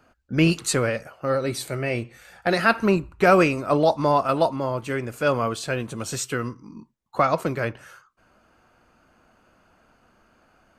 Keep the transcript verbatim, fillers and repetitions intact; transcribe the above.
meat to it, or at least for me. And it had me going a lot more, a lot more during the film. I was turning to my sister and quite often going,